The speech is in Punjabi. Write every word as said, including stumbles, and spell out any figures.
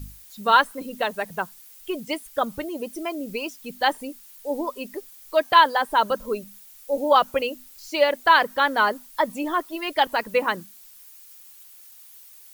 ਵਿਸ਼ਵਾਸ ਨਹੀਂ ਕਰ ਸਕਦਾ ਕਿ ਜਿਸ ਕੰਪਨੀ ਵਿੱਚ ਮੈਂ ਨਿਵੇਸ਼ ਕੀਤਾ ਸੀ ਉਹ ਇੱਕ ਘੁਟਾਲਾ ਸਾਬਤ ਹੋਈ। ਉਹ ਆਪਣੇ ਸ਼ੇਅਰਧਾਰਕਾਂ ਨਾਲ ਅਜਿਹਾ ਕਿਵੇਂ ਕਰ ਸਕਦੇ ਹਨ?